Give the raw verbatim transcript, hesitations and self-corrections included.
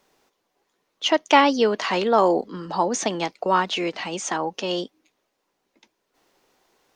出街要睇路唔好成日掛住睇手機